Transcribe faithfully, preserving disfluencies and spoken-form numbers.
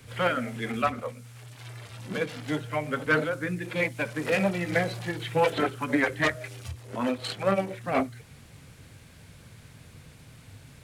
turned in London. Messages from the desert indicate that the enemy massed his forces for the attack on a small front